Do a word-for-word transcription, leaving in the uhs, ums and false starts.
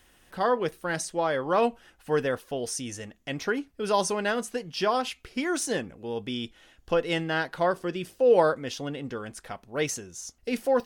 car with Francois Hérault for their full season entry. It was also announced that Josh Pearson will be put in that car for the four Michelin Endurance Cup races. A fourth